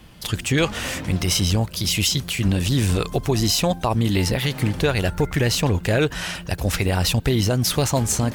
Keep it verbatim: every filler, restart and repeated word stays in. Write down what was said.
structure. Une décision qui suscite une vive opposition parmi les agriculteurs et la population locale. La Confédération paysanne soixante-cinq